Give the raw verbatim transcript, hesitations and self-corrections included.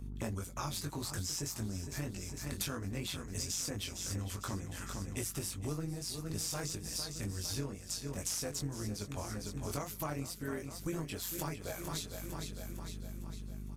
And with obstacles consistently impending, determination is essential in overcoming them. It's this willingness, decisiveness, and resilience that sets Marines apart. With our fighting spirit, we don't just fight battles.